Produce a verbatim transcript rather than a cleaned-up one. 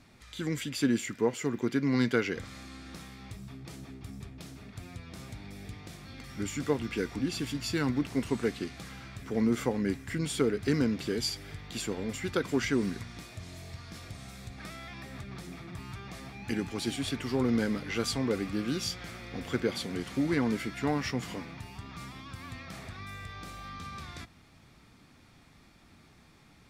qui vont fixer les supports sur le côté de mon étagère. Le support du pied à coulisses est fixé à un bout de contreplaqué, pour ne former qu'une seule et même pièce, qui sera ensuite accrochée au mur. Et le processus est toujours le même, j'assemble avec des vis, en préperçant les trous et en effectuant un chanfrein.